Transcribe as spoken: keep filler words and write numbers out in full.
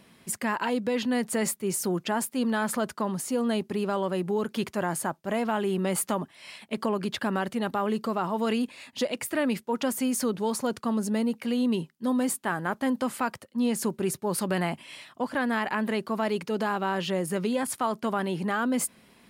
Aj bežné cesty sú častým následkom silnej prívalovej búrky, ktorá sa prevalí mestom. Ekologička Martina Pavlíková hovorí, že extrémy v počasí sú dôsledkom zmeny klímy, no mestá na tento fakt nie sú prispôsobené. Ochranár Andrej Kovarík dodáva, že z vyasfaltovaných námestí